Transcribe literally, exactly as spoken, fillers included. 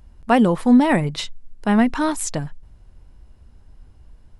by lawful marriage, by my pastor.